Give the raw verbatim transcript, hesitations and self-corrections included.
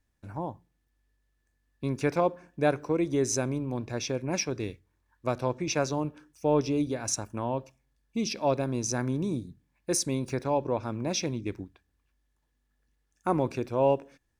این کتاب در کره زمین منتشر نشده و تا پیش از آن فاجعه اسفناک هیچ آدم زمینی اسم این کتاب را هم نشنیده بود. اما کتاب